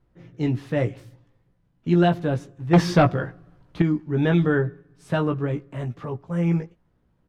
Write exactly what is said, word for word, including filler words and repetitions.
in faith. He left us this supper to remember, celebrate, and proclaim